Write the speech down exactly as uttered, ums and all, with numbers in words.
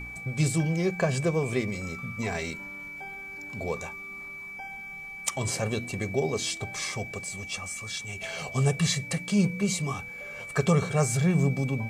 безумнее каждого времени, дня и года. Он сорвет тебе голос, чтоб шепот звучал слышней. Он напишет такие письма, в которых разрывы будут